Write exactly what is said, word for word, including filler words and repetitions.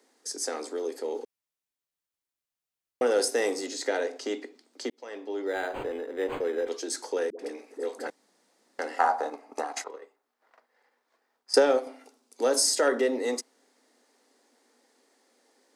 because it sounds really cool. One of those things, you just got to keep keep playing Blue Wrath, and eventually that'll just click, and it'll kind of, kind of happen naturally. So let's start getting into